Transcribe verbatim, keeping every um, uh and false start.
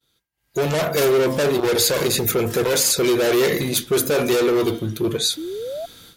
Una Europa diversa y sin fronteras, solidaria y dispuesta al diálogo de culturas.